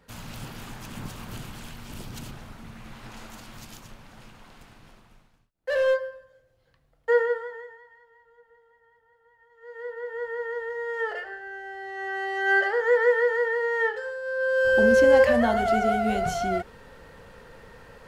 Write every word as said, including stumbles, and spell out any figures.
我们现在看到的这件乐器，